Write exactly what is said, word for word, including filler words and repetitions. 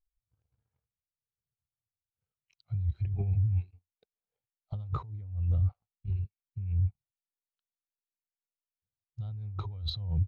아니 그리고 음. 아 난 그거 기억난다. 음 음. 나는 그거였어.